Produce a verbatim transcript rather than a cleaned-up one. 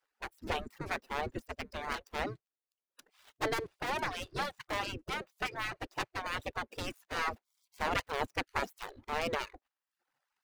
That's Vancouver time, Pacific Daylight Time. And then finally, yes, I did figure out the technological piece of how to ask a question. I know.